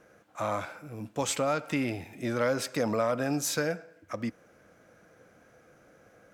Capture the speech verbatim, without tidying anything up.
a poslal ty izraelské mládence, aby